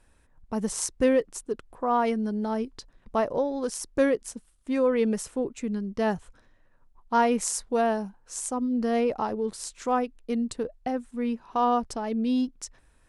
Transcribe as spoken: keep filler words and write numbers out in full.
by the spirits that cry in the night, by all the spirits of fury, misfortune, and death, I swear some day I will strike into every heart I meet,